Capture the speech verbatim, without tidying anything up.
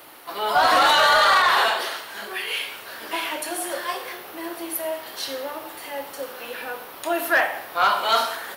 哎呀，就是 Melody said she wanted to be her boyfriend. 啊啊！